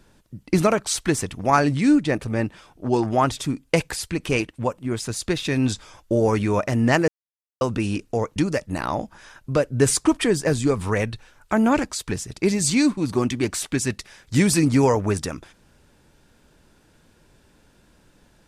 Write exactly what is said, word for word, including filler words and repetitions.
is not explicit, while you, gentlemen, will want to explicate what your suspicions or your analysis will be, or do that now. But the scriptures, as you have read, are not explicit. It is you who's going to be explicit using your wisdom.